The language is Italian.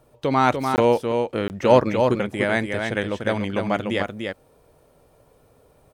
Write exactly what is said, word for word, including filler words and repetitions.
otto marzo, eh, giorno in cui praticamente c'era il lockdown in Lombardia.